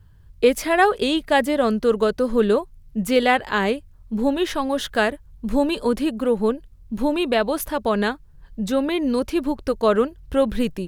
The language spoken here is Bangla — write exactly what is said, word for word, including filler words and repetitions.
এছাড়াও এই কাজের অন্তর্গত হল জেলার আয়, ভূমি সংস্কার, ভূমি অধিগ্রহণ, ভূমি ব্যবস্থাপনা, জমির নথিভুক্তকরণ প্রভৃতি।